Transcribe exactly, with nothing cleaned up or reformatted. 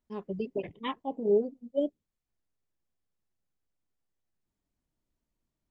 Học cái gì cảnh sát các thứ không biết.